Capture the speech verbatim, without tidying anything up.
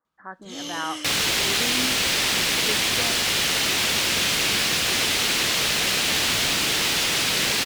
talking about creating consistent